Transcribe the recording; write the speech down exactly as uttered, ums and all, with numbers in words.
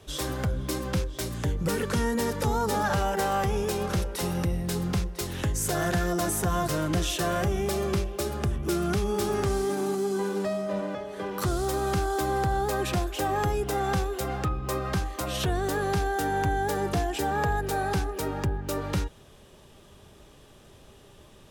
Bir күнү тола арай күтем, сарала сагыныш ай. Кушак жайда